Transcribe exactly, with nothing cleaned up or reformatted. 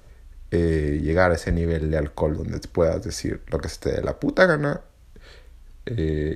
eh, llegar a ese nivel de alcohol donde puedas decir lo que se te dé la puta gana, eh,